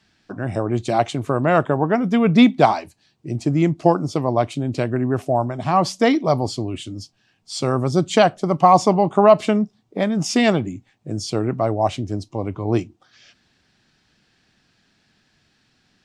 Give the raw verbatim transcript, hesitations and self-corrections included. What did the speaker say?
Heritage Action for America, we're going to do a deep dive into the importance of election integrity reform and how state-level solutions serve as a check to the possible corruption and insanity inserted by Washington's political elite.